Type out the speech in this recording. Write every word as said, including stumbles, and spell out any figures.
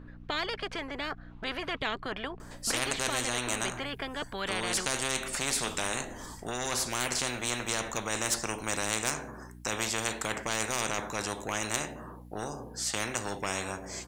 పాలేకి చెందిన వివిధ ఠాకూర్లు వ్యతిరేకంగా పోరాడారు. इसका जो एक फेस होता है वो स्मार्ट चेन बीएनबी आपका बैलेंस के रूप में रहेगा, तभी जो है कट पाएगा और आपका जो कॉइन है वो सेंड हो पाएगा.